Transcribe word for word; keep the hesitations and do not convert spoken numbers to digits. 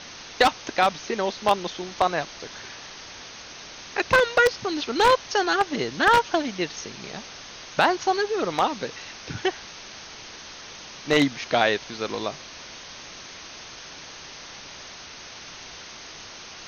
Yaptık abi, seni Osmanlı Sultanı yaptık. E tam başlanışma. Ne yapacaksın abi? Ne yapabilirsin ya? Ben sana diyorum abi. Neymiş gayet güzel olan?